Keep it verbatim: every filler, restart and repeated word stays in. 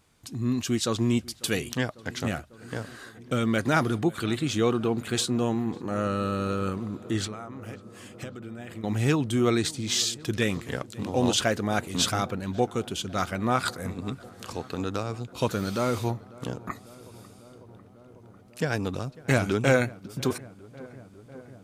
zoiets als niet twee. Ja, exact. Ja. Ja. Uh, met name de boekreligies, Jodendom, Christendom, uh, Islam, he, hebben de neiging om heel dualistisch te denken. Ja. Een onderscheid te maken in schapen en bokken, tussen dag en nacht. En mm-hmm. God en de duivel. God en de duivel. Ja, ja inderdaad. Ja, uh, to-